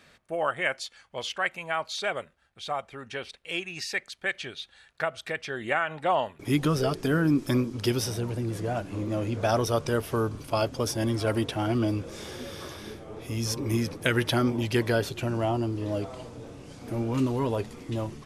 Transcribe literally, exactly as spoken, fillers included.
four hits while striking out seven. Assad threw just eighty-six pitches. Cubs catcher Yan Gomes. He goes out there and, and gives us everything he's got. You know, he battles out there for five plus innings every time, and he's he's every time you get guys to turn around and be like, what in the world, like, you know,